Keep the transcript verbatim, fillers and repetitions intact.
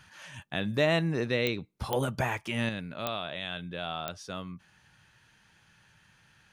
And then they pull it back in, uh, and uh, some